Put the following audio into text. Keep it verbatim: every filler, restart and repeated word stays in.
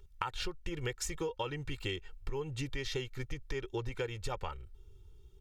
আটষট্টির Mexico অলিম্পিকে bronze জিতে সেই কৃতিত্বের অধিকারী জাপান।